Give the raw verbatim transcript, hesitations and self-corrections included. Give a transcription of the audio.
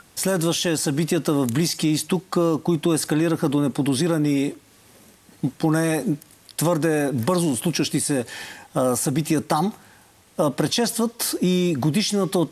Следваше събитията в Близкия изток, които ескалираха до неподозирани, поне твърде бързо случващи се събития там. Предшестват и годишнината от